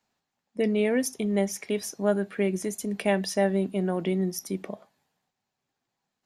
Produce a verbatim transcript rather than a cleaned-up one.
The nearest in Nestcliffs was the pre-existing camp serving an ordnance depot.